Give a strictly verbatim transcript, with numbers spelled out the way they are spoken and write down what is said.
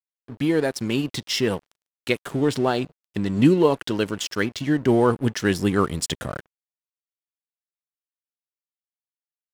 beer that's made to chill. Get Coors Light in the new look delivered straight to your door with Drizzly or Instacart.